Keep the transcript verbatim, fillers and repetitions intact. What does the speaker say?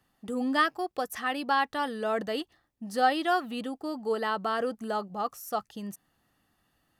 ढुङ्गाको पछाडिबाट लड्दै, जय र वीरुको गोला बारुद लगभग सकिन्छ।